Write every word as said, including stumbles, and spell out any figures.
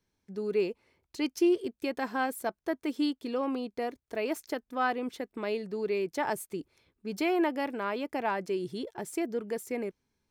दूरे ट्रिची इत्यतः सप्ततिः किलोमीटर् त्रयश्चत्वारिंशत् मैल् दूरे च अस्ति, विजयनगर् नायकराजैः अस्य दुर्गस्य निर्माणं कृतम्।